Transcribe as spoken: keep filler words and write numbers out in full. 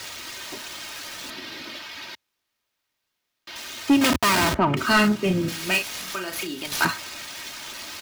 ที่มันตาสองข้างเป็นไม่คนละสีกันปะ